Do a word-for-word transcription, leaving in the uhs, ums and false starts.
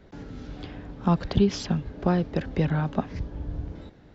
актриса пайпер перабо